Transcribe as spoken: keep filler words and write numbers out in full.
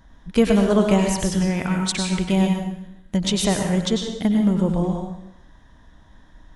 given a little gasp as Mary Armstrong began. Then she sat rigid and immovable.